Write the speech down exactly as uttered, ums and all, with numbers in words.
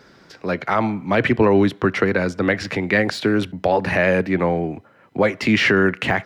Like, I'm, my people are always portrayed as the Mexican gangsters, bald head, you know, white T-shirt, khaki